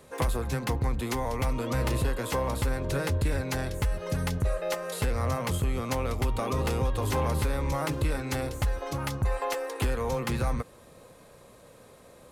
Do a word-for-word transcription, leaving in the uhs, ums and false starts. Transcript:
Paso el tiempo contigo hablando y me dice que sola se entretiene. Se gana lo suyo, no le gusta lo de otros, sola se mantiene. Quiero olvidarme